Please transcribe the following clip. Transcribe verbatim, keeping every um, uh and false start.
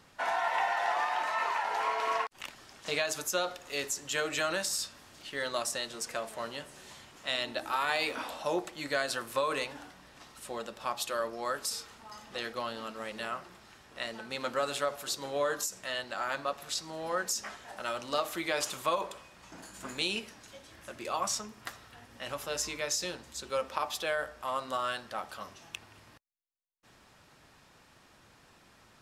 Hey guys, what's up? It's Joe Jonas here in Los Angeles, California, and I hope you guys are voting for the Popstar Awards. They are going on right now, and me and my brothers are up for some awards, and I'm up for some awards, and I would love for you guys to vote for me. That'd be awesome, and hopefully I'll see you guys soon. So go to popstar online dot com.